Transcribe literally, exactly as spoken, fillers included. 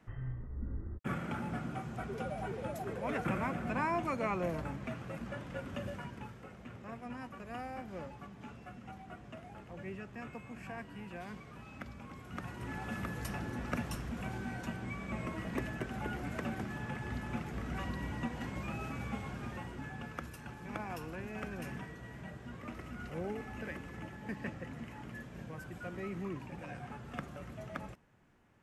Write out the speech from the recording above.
Olha, tá na trava, galera. Tava na trava. Alguém já tentou puxar aqui já. Galera. Outra. O negócio aqui tá bem ruim, galera.